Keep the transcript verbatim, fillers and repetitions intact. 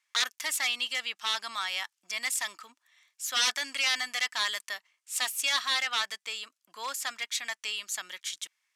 അർദ്ധസൈനിക വിഭാഗമായ ജനസംഘും സ്വാതന്ത്ര്യാനന്തര കാലത്ത് സസ്യാഹാരവാദത്തെയും ഗോസംരക്ഷണത്തെയും സംരക്ഷിച്ചു.